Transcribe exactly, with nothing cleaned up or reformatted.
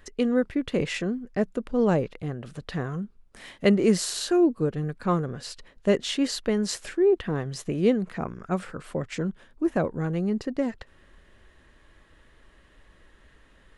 in reputation at the polite end of the town, and is so good an economist that she spends three times the income of her fortune without running into debt.